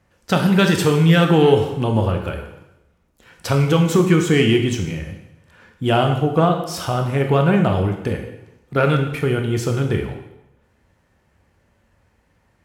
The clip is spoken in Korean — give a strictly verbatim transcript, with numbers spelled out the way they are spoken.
자, 한 가지 정리하고 넘어갈까요? 장정수 교수의 얘기 중에 양호가 산해관을 나올 때 라는 표현이 있었는데요.